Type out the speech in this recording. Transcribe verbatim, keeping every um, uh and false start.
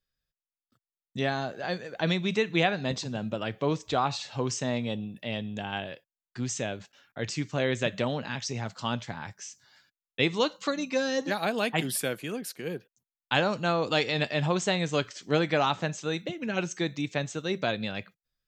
Yeah, I, I mean, we did we haven't mentioned them, but like both Josh Ho-Sang and and uh, Gusev are two players that don't actually have contracts. They've looked pretty good. Yeah, I like I, Gusev. He looks good. I don't know, like, and and Ho-Sang has looked really good offensively, maybe not as good defensively, but I mean, like,